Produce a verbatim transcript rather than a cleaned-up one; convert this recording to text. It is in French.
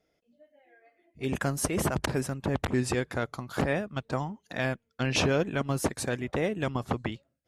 Il consiste à présenter plusieurs cas concrets mettant en jeu l'homosexualité et l'homophobie.